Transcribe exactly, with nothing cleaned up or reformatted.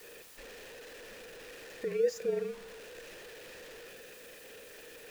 Весной.